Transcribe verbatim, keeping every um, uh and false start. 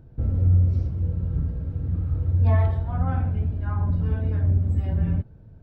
Yeah, tomorrow I'm picking out earlier in the